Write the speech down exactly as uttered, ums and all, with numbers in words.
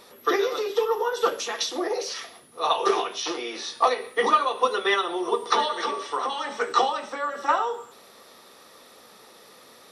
Do you think they're the ones that check swings? Oh, no, jeez. Okay, you're talking about putting the man on the moon. What planet are you from? Calling, calling fair and foul?